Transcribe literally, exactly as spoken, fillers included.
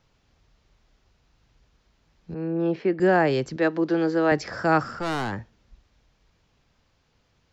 нифига я тебя буду называть ха-ха